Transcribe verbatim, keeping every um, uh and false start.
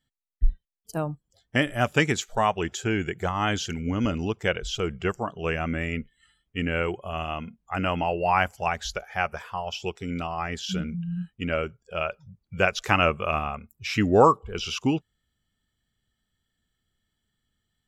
So, and I think it's probably too that guys and women look at it so differently. I mean, you know, um, I know my wife likes to have the house looking nice, and mm-hmm. you know, uh, that's kind of um, she worked as a school